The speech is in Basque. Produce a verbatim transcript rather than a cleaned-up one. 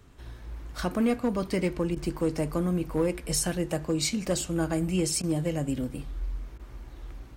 Japoniako botere politiko eta ekonomikoek ezarritako isiltasuna gaindiezina dela dirudi.